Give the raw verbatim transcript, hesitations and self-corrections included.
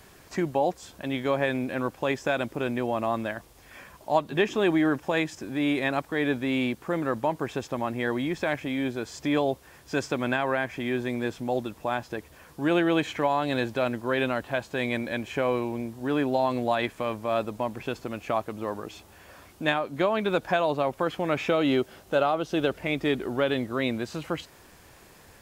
two bolts, and you go ahead and, and replace that and put a new one on there. Additionally, we replaced the and upgraded the perimeter bumper system on here. We used to actually use a steel system, and now we're actually using this molded plastic. Really, really strong, and has done great in our testing and, and showing really long life of uh, the bumper system and shock absorbers. Now, going to the pedals, I first want to show you that obviously they're painted red and green. This is for